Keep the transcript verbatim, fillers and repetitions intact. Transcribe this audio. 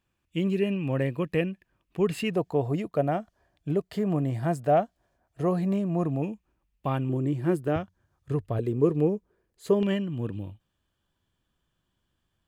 ᱤᱧᱨᱮᱱ ᱢᱚᱬᱮ ᱜᱚᱴᱮᱱ ᱯᱩᱲᱥᱤ ᱫᱚᱠᱚ ᱦᱩᱭᱩᱜ ᱠᱟᱱᱟ ᱞᱚᱠᱠᱷᱤᱢᱚᱱᱤ ᱦᱟᱸᱥᱫᱟ, ᱨᱚᱦᱤᱱᱤ ᱢᱩᱨᱢᱩ, ᱯᱟᱱᱢᱩᱱᱤ ᱦᱟᱸᱥᱫᱟ, ᱨᱩᱯᱟᱞᱤ ᱢᱩᱨᱢᱩ, ᱥᱳᱢᱮᱱ ᱢᱩᱨᱢᱩ ᱾